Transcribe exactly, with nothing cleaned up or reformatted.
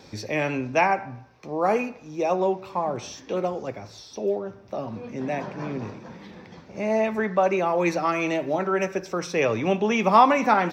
And that bright yellow car stood out like a sore thumb in that community. Everybody always eyeing it, wondering if it's for sale. You won't believe how many times